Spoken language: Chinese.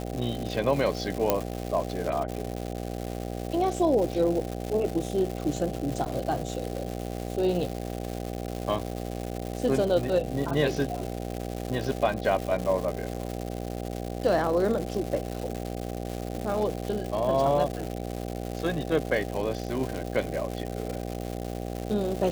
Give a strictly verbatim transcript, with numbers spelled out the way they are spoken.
你以前都没有吃过老街的阿给？应该说，我觉得我我也不是土生土长的淡水人，所以你啊是真的对你 你, 你也是你也是搬家搬到那边吗？对啊，我原本住北投，反正我就是很常在北投、哦，所以你对北投的食物可能更了解，对不对？嗯，北